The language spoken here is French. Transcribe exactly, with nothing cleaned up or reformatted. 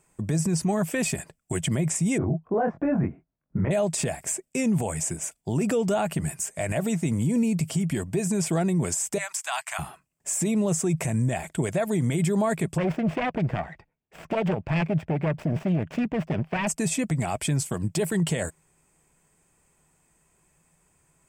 business more efficient, which makes you less busy. Mail checks, invoices, legal documents, and everything you need to keep your business running with Stamps dot com. Seamlessly connect with every major marketplace and shopping cart. Schedule package pickups and see your cheapest and fastest shipping options from different carriers.